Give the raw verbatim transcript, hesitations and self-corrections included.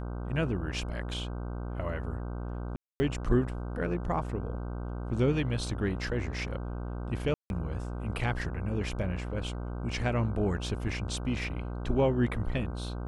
In other respects, however, the voyage proved fairly profitable, for though they missed a great treasure ship, they fell in with and captured another Spanish vessel, which had on board sufficient specie to well recompense